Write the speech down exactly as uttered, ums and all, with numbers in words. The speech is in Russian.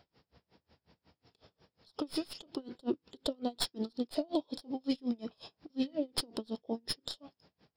Скажи, чтобы это, это она тебе назначала хотя бы в июне. В июне учеба закончится.